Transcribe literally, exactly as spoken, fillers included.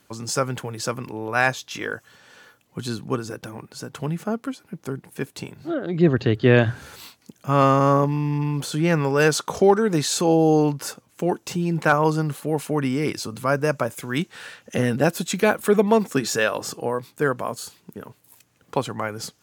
seven twenty-seven last year, which is, what is that down? Is that twenty-five percent or thirty, fifteen? Uh, give or take, yeah. Um. So, yeah, in the last quarter, they sold fourteen thousand four hundred forty-eight. So divide that by three, and that's what you got for the monthly sales, or thereabouts, you know, plus or minus.